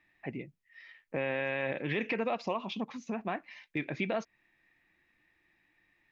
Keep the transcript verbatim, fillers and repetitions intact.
عادي يعني. آه غير كده بقى بصراحه عشان اكون صريح معاك، بيبقى في بقى